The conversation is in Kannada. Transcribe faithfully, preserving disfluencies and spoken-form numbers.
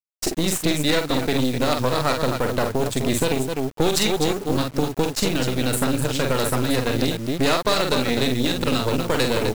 ಈಸ್ಟ್ ಇಂಡಿಯಾ ಕಂಪನಿಯಿಂದ ಹೊರಹಾಕಲ್ಪಟ್ಟ ಪೋರ್ಚುಗೀಸರು ಕೋಜಿಕೋಡ್ ಮತ್ತು ಕೊಚ್ಚಿ ನಡುವಿನ ಸಂಘರ್ಷಗಳ ಸಮಯದಲ್ಲಿ ವ್ಯಾಪಾರದ ಮೇಲೆ ನಿಯಂತ್ರಣವನ್ನು ಪಡೆದರು.